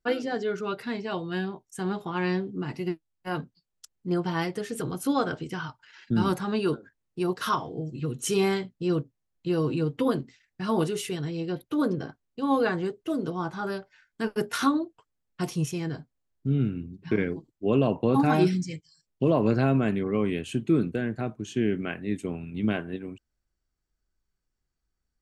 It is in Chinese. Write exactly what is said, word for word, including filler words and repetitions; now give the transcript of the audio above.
查一下，就是说看一下我们咱们华人买这个呃牛排都是怎么做的比较好。然后嗯他们有有烤，有煎，有有有炖，然后我就选了一个炖的，因为我感觉炖的话，它的那个汤还挺鲜的，嗯，对，然后我老婆方法也她，很简单。我老婆她买牛肉也是炖，但是她不是买那种你买的那种